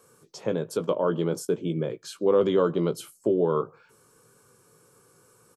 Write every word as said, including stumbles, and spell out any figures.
tenets of the arguments that he makes? What are the arguments for